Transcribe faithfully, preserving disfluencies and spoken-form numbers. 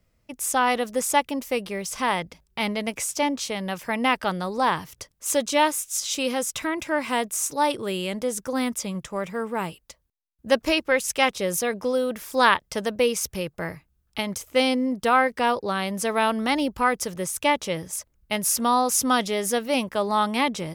right side of the second figure's head and an extension of her neck on the left suggests she has turned her head slightly and is glancing toward her right. The paper sketches are glued flat to the base paper, and thin, dark outlines around many parts of the sketches and small smudges of ink along edges